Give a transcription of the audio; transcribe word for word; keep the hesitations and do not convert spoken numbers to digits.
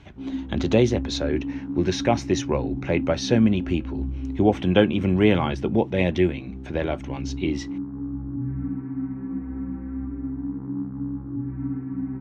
And today's episode will discuss this role played by so many people who often don't even realise that what they are doing for their loved ones is